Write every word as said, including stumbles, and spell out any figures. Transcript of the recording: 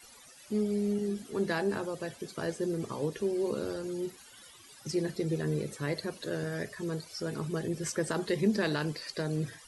Hm, und dann aber beispielsweise mit dem Auto, ähm, also je nachdem, wie lange ihr Zeit habt, äh, kann man sozusagen auch mal in das gesamte Hinterland dann